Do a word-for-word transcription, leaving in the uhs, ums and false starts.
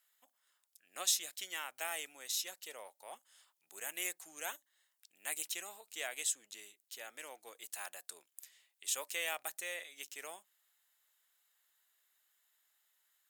No ciakinya thaa imwe cia kiroko mbura nĩ kura na gĩkĩro kĩa gĩcunjĩ kĩa mĩrongo ĩtandatũ. Icoke yambate gĩkĩro